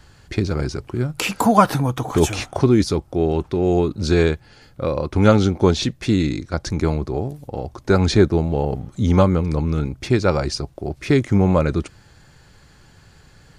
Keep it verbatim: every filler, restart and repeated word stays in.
피해자가 있었고요. 키코 같은 것도 그렇죠. 또 키코도 있었고 또 이제 어, 동양증권 씨피 같은 경우도 어, 그때 당시에도 뭐 이만 명 넘는 피해자가 있었고 피해 규모만 해도